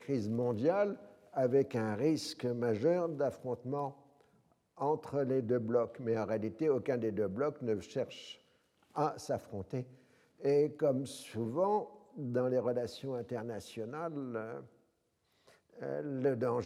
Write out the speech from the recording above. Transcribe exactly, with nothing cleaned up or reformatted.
crise mondiale avec un risque majeur d'affrontement entre les deux blocs. Mais en réalité, aucun des deux blocs ne cherche à s'affronter. Et comme souvent dans les relations internationales, le danger